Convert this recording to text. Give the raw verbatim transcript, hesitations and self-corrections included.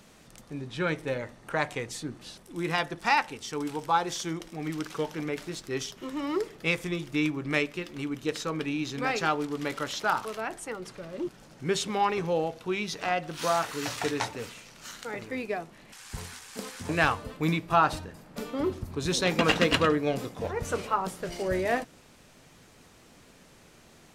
in the joint there, Crackhead Soups. We'd have the package, so we would buy the soup when we would cook and make this dish. Mm-hmm. Anthony D would make it, and he would get some of these, and right. that's how we would make our stock. Well, that sounds good. Miss Marnie Hall, please add the broccoli to this dish. All right, here you go. Now, we need pasta. Mm-hmm. Because this ain't gonna take very long to cook. I have some pasta for you.